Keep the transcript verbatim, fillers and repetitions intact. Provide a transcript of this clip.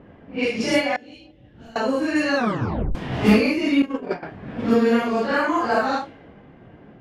dieciséis a las doce de la noche. En este mismo lugar, donde nos encontramos la paz